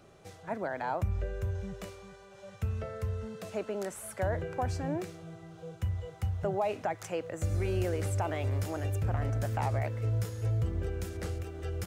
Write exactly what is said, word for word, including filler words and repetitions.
I'd wear it out. Taping the skirt portion. The white duct tape is really stunning when it's put onto the fabric.